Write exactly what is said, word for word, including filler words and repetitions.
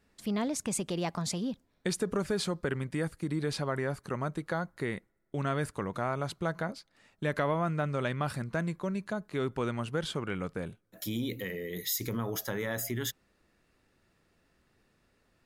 finales que se quería conseguir. Este proceso permitía adquirir esa variedad cromática que, una vez colocadas las placas, le acababan dando la imagen tan icónica que hoy podemos ver sobre el hotel. Aquí eh, sí que me gustaría deciros